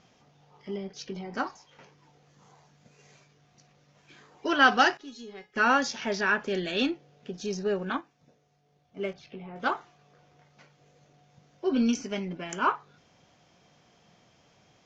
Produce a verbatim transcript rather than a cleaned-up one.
على هذا الشكل هذا. ولابا كيجي هكا شي حاجه عاطيه للعين، كتجي زويونه على هذا الشكل هذا. وبالنسبه للنباله